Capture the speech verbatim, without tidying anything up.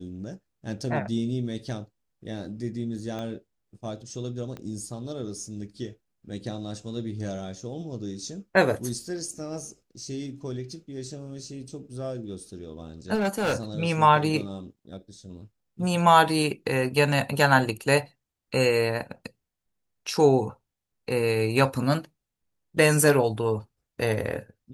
üzerinde. Yani tabii Evet. dini mekan yani dediğimiz yer farklı bir şey olabilir ama insanlar arasındaki mekanlaşmada bir hiyerarşi olmadığı için bu Evet. ister istemez şeyi kolektif bir yaşam ve şeyi çok güzel gösteriyor bence. Evet, evet. İnsanlar arasındaki bu Mimari dönem yaklaşımı. mimari e, gene, genellikle e, çoğu e, yapının benzer olduğu e,